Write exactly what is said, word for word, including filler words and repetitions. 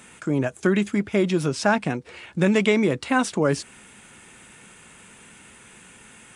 screen at thirty-three pages a second. Then they gave me a test where I